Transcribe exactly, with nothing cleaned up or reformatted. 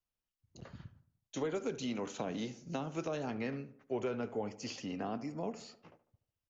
Dywedodd y dyn wrtha i na fyddai angen bod yn y gwaith dydd Llun a dydd Mawrth.